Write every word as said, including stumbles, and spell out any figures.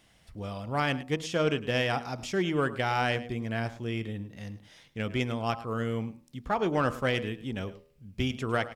well. And Ryan, good show today. I, I'm sure you were a guy, being an athlete and, and, you know, being in the locker room, you probably weren't afraid to, you know, be direct